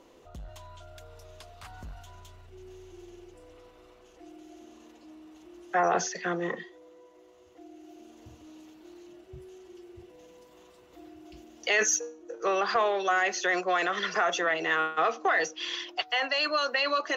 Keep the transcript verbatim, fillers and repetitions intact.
I lost the comment. It's a whole live stream going on about you right now, of course. And they will, they will continue.